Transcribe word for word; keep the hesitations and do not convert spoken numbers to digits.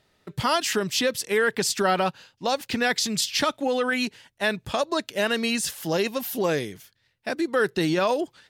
Pod Shrimp Chips, Eric Estrada, Love Connections, Chuck Woolery, and Public Enemy's Flava Flav. Happy birthday, yo.